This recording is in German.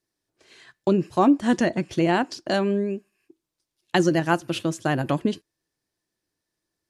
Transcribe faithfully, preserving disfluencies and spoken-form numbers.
Und prompt hat er erklärt, ähm, also der Ratsbeschluss leider doch nicht